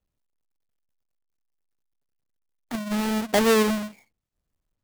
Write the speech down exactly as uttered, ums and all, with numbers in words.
À, tại vì